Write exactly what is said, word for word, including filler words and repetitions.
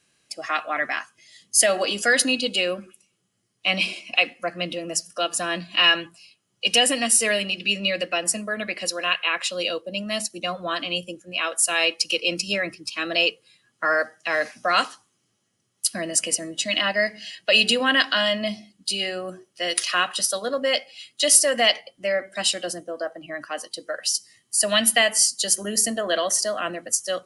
to a hot water bath. So what you first need to do, and I recommend doing this with gloves on, um, it doesn't necessarily need to be near the Bunsen burner because we're not actually opening this. We don't want anything from the outside to get into here and contaminate our, our broth, or in this case, our nutrient agar. But you do want to undo the top just a little bit, just so that their pressure doesn't build up in here and cause it to burst. So once that's just loosened a little, still on there, but still